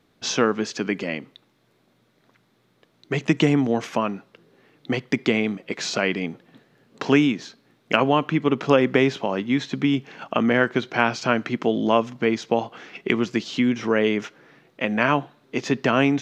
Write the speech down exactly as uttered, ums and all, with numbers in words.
service to the game. Make the game more fun. Make the game exciting. Please. I want people to play baseball. It used to be America's pastime. People loved baseball. It was the huge rave. And now it's a dying